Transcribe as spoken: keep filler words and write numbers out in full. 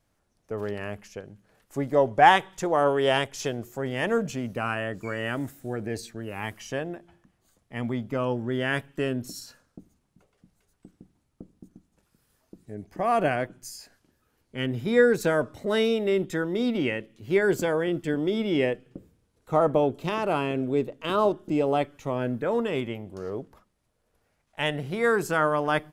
the reaction. If we go back to our reaction free energy diagram for this reaction, and we go reactants and products, and here's our plain intermediate. Here's our intermediate carbocation without the electron donating group. And here's our electron